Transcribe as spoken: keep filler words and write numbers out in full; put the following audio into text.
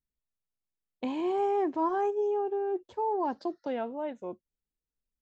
ええー、場合による、今日はちょっとやばいぞ。